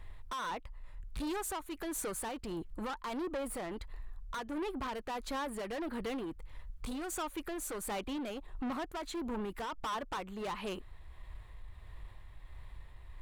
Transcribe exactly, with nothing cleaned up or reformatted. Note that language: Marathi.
आठ. थिओसॉफिकल सोसायटी व ॲनी बेझंट. आधुनिक भारताच्या जडणघडणीत थिओसॉफिकल सोसायटीने महत्त्वाची भूमिका पार पाडली आहे.